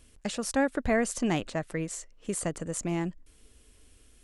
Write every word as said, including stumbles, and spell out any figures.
"I shall start for Paris tonight, Jeffries," he said to this man.